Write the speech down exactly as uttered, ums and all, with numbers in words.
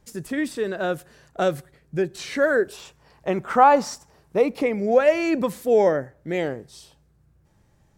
institution of, of the church and Christ, they came way before marriage.